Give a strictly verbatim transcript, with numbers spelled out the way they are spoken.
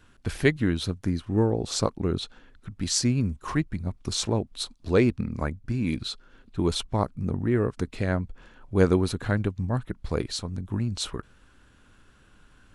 The figures of these rural settlers could be seen creeping up the slopes, laden like bees, to a spot in the rear of the camp where there was a kind of marketplace on the greensward.